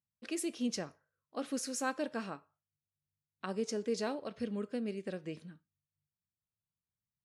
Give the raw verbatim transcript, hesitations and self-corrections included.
हल्के से खींचा और फुसफुसाकर कहा, आगे चलते जाओ और फिर मुड़कर मेरी तरफ देखना।